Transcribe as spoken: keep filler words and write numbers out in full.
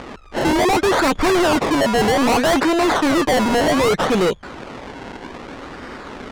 মেলাটি সফল হয়েছিল বলে নগর ভ্রমণ শুরুটা ভালো হয়েছিল।